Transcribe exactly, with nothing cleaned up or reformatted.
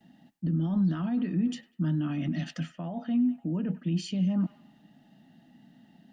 De man naaide út, mar nei in efterfolging koe de plysje him oan.